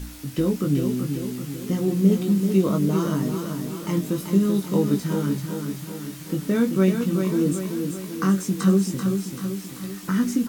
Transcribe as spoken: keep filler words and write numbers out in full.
dopamine that will make you feel alive and fulfilled over time. The third brain chemical is oxytocin. Oxytocin